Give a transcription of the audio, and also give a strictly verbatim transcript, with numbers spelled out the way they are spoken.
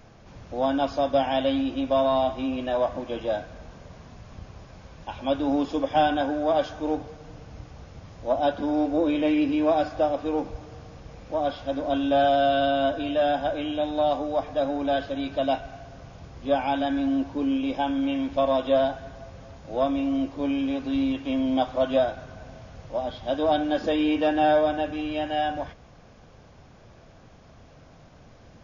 ونصب عليه براهين وحججا. أحمده سبحانه وأشكره وأتوب إليه وأستغفره، وأشهد أن لا إله إلا الله وحده لا شريك له، جعل من كل هم فرجا ومن كل ضيق مخرجا. وأشهد أن سيدنا ونبينا محمد